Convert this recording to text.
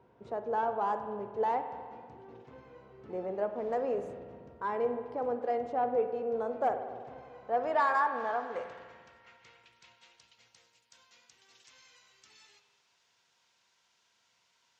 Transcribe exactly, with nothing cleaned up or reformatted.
देशातला वाद मिटलाय. देवेंद्र फडणवीस आणि मुख्यमंत्र्यांच्या भेटीनंतर रवी राणा नरमले.